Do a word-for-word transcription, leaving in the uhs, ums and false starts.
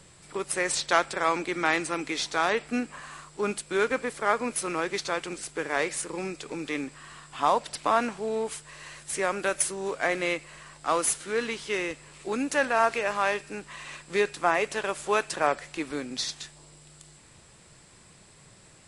Prozess Stadtraum gemeinsam gestalten und Bürgerbefragung zur Neugestaltung des Bereichs rund um den Hauptbahnhof. Sie haben dazu eine ausführliche Unterlage erhalten. Wird weiterer Vortrag gewünscht?